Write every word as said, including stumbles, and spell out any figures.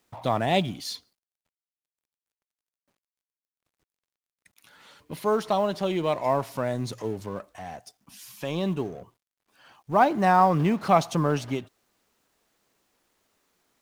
On Aggies. But first, I want to tell you about our friends over at FanDuel. Right now, new customers get